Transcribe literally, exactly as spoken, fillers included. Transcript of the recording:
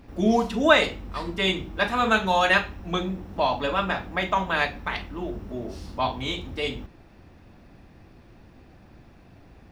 กูช่วยเอาจริงแล้วถ้ามันมางอนะมึงบอกเลยว่าแบบไม่ต้องมาแตะลูกกูบอกงี้จริง